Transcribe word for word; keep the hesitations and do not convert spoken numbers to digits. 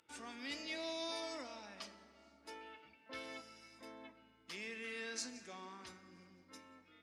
from in your eyes. It isn't gone.